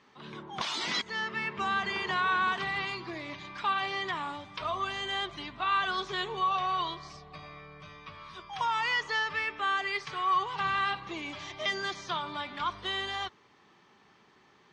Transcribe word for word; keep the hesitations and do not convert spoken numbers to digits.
Everybody not angry, crying out, throwing empty bottles at walls. Why is everybody so happy in the sun like nothing ever?